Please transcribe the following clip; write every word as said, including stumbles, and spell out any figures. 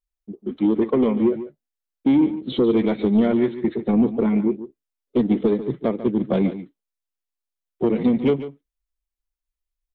Ejecutivo de Colombia y sobre las señales que se están mostrando en diferentes partes del país. Por ejemplo,